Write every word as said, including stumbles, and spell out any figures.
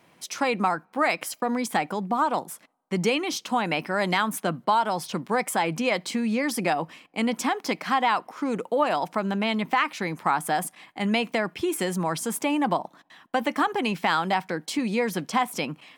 trademark bricks from recycled bottles. The Danish toy maker announced the bottles to bricks idea two years ago in an attempt to cut out crude oil from the manufacturing process and make their pieces more sustainable. But the company found after two years of testing